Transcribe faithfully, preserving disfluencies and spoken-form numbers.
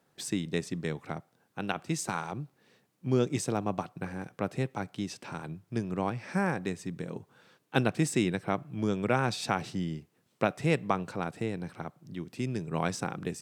สี่เดซิเบลครับอันดับที่สามเมืองอิสลามบัดนะฮะประเทศปากีสถานหนึ่งร้อยห้าเดซิเบลอันดับที่สี่นะครับเมืองราชชาฮีประเทศบังคลาเทศนะครับอยู่ที่หนึ่งร้อยสามเดซิ